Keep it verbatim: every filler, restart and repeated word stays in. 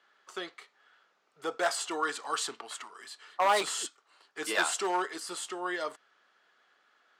I think the best stories are simple stories. Oh, it's I... A, it's yeah. the story. It's the story of